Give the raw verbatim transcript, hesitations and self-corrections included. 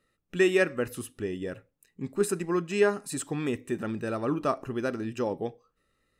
Player versus player. In questa tipologia si scommette tramite la valuta proprietaria del gioco